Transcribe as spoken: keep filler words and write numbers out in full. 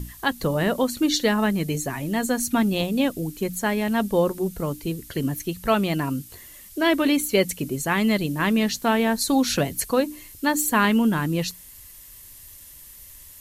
a to je osmišljavanje dizajna za smanjenje utjecaja na borbu protiv klimatskih promjena. Najbolji svjetski dizajneri namještaja su u Švedskoj na sajmu namještaja